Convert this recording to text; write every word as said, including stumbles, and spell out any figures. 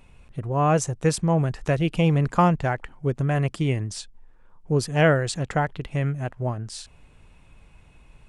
It was at this moment that he came in contact with the Manicheans, whose errors attracted him at once.